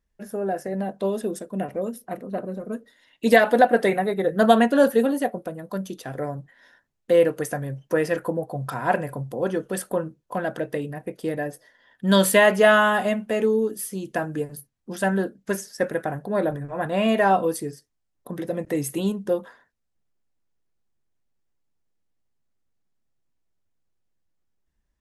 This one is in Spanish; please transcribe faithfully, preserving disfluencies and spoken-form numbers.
almuerzo, la cena, todo se usa con arroz, arroz, arroz, arroz. Y ya pues la proteína que quieres. Normalmente los frijoles se acompañan con chicharrón, pero pues también puede ser como con carne, con pollo, pues con, con la proteína que quieras. No sé allá en Perú si también usan, lo- pues se preparan como de la misma manera o si es completamente distinto.